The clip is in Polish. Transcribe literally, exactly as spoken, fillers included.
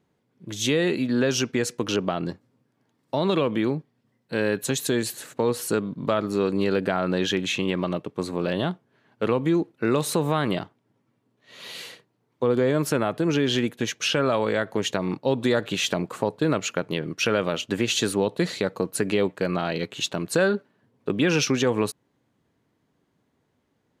Gdzie leży pies pogrzebany? On robił coś, co jest w Polsce bardzo nielegalne, jeżeli się nie ma na to pozwolenia. Robił losowania. Polegające na tym, że jeżeli ktoś przelał jakąś tam od jakiejś tam kwoty, na przykład, nie wiem, przelewasz dwieście złotych jako cegiełkę na jakiś tam cel, to bierzesz udział w losowaniu.